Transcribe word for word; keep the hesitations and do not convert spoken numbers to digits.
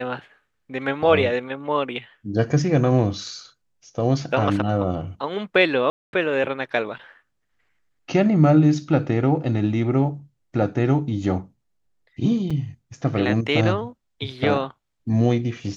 Además, de A memoria, ver, de memoria. ya casi ganamos. Estamos a Estamos a, nada. a un pelo, a un pelo de rana calva. ¿Qué animal es Platero en el libro Platero y yo? ¡Ih! Esta pregunta Platero y está yo. muy difícil.